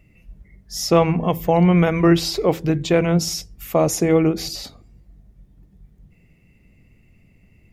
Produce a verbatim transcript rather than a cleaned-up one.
Some are former members of the genus "Phaseolus".